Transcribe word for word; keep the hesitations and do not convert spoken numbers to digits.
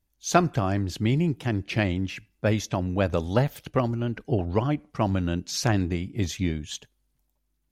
Sometimes meaning can change based on whether left prominent or right prominent sandhi is used.